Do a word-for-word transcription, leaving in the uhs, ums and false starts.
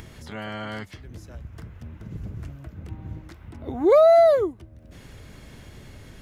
Strak. Woo!